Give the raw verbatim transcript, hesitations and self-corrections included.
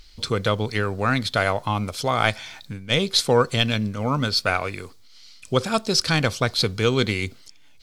to a double ear wearing style on the fly makes for an enormous value. Without this kind of flexibility,